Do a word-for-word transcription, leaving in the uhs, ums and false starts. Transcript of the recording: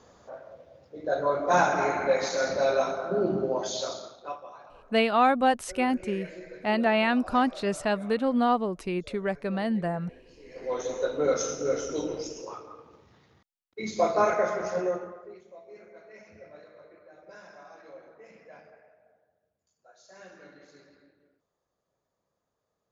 They are but scanty, and I am conscious have little novelty to recommend them.